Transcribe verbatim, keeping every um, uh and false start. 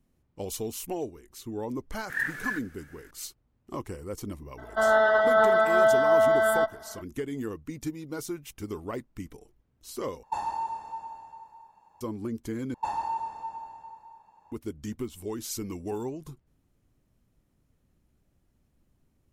Also smallwigs, who are on the path to becoming bigwigs. Okay, that's enough about wigs. LinkedIn Ads allows you to focus on getting your B two B message to the right people. So, on LinkedIn with the deepest voice in the world?